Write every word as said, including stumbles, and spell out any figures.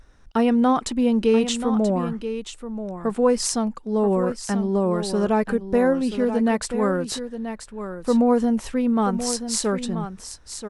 I am not to be engaged for more. Engaged for more. Her voice sunk lower voice and sunk lower, lower so that I could barely hear the next words. For more than three months, more than certain. Three months, certain.